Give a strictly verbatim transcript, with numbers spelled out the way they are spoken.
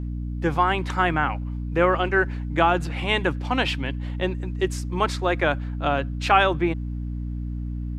divine timeout. They were under God's hand of punishment, and it's much like a, a child being